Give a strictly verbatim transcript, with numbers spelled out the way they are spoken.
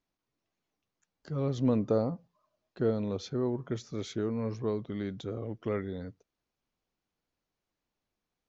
Cal esmentar que en la seva orquestració no es va utilitzar el clarinet.